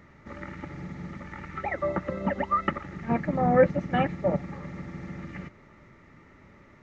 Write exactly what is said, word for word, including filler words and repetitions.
Oh, come on, where's this knife for?